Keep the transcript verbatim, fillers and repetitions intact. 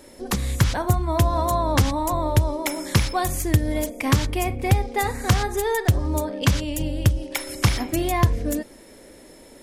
今はもう忘れかけてたはずの想い再びあふ